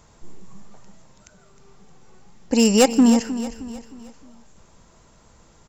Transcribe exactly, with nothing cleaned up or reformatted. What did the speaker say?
Привет, мир!